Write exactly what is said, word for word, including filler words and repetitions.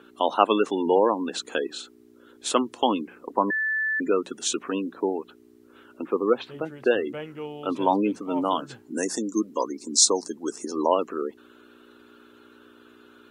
I'll have a little law on this case. Some point upon go to the Supreme Court. And for the rest of that day, and long into the night, Nathan Goodbody consulted with his library.